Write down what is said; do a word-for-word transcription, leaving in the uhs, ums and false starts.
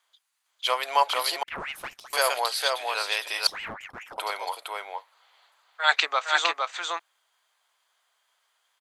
J'ai envie de m'impliquer. Fais à moi, fais à moi la vérité. Toi et moi, toi et moi. Ok, bah faisons, bah faisons.